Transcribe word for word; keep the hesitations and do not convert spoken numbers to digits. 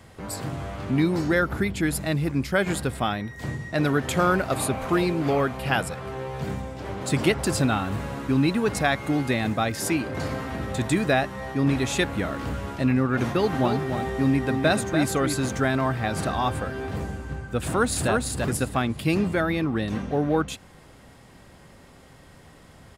new rare creatures and hidden treasures to find, and the return of Supreme Lord Kazakh. To get to Tanaan, you'll need to attack Gul'dan by sea. To do that, you'll need a shipyard, and in order to build one, you'll need the best resources Draenor has to offer. The first step is to find King Varian Wrynn or War Chief.